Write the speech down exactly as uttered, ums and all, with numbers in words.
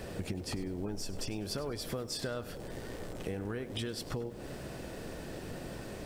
looking to win some teams. Always fun stuff. And Rick just pulled